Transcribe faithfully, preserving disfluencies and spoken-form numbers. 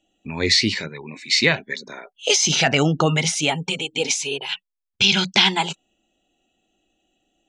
No es hija de un oficial, ¿verdad? Es hija de un comerciante de tercera, pero tan al...